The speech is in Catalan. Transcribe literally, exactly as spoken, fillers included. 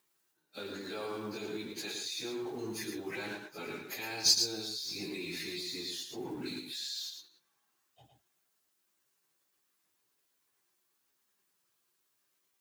El lloc d'habitació configurat per cases i edificis públics.